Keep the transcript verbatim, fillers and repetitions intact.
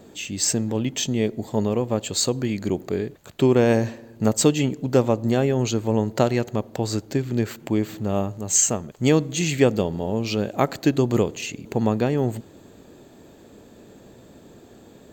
ci symbolicznie uhonorować osoby i grupy, które na co dzień udowadniają, że wolontariat ma pozytywny wpływ na nas samych. Nie od dziś wiadomo, że akty dobroci pomagają w